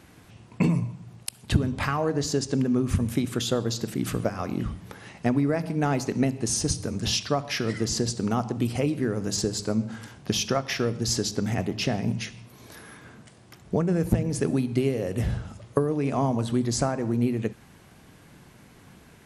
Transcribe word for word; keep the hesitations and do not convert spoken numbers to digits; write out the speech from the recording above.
to empower the system to move from fee-for-service to fee-for-value. And we recognized it meant the system, the structure of the system, not the behavior of the system. The structure of the system had to change. One of the things that we did early on was we decided we needed a